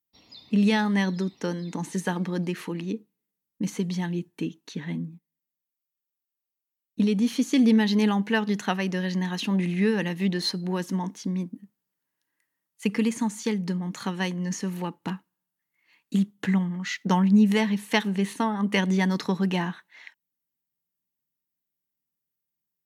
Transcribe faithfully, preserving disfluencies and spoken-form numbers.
Il y a un air d'automne dans ces arbres défoliés, mais c'est bien l'été qui règne. Il est difficile d'imaginer l'ampleur du travail de régénération du lieu à la vue de ce boisement timide. C'est que l'essentiel de mon travail ne se voit pas. Il plonge dans l'univers effervescent interdit à notre regard.